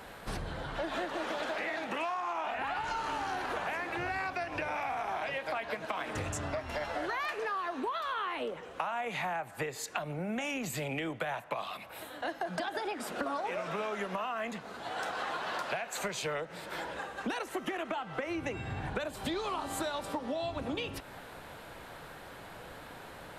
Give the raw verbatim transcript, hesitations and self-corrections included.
In blood! And lavender, if I can find it. Ragnar, why? I have this amazing new bath bomb. Does it explode? It'll blow your mind. That's for sure. Let us forget about bathing. Let us fuel ourselves for war with meat.